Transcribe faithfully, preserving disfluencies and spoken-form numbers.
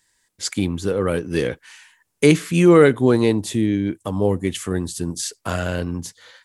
schemes that are out there. If you are going into a mortgage, for instance, and